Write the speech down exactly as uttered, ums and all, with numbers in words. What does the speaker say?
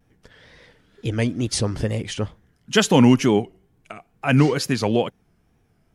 He might need something extra. Just on Ojo, I noticed there's a lot of